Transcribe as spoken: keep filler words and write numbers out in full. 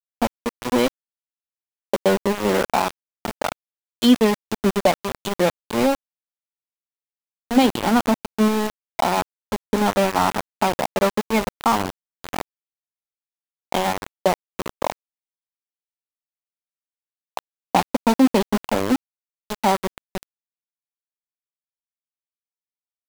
You're, uh, either that you're either real, maybe, I don't know if you, uh, you know, they're not like that, but over here in the comments, and that's people. That's the presentation page. You have